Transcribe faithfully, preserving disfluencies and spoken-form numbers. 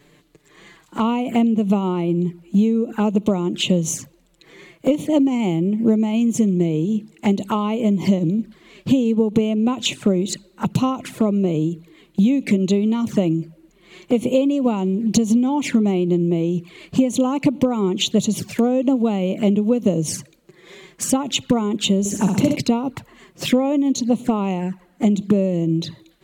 I am the vine, you are the branches. If a man remains in me, and I in him, he will bear much fruit. Apart from me, you can do nothing. If anyone does not remain in me, he is like a branch that is thrown away and withers. Such branches are picked up, thrown into the fire, and burned.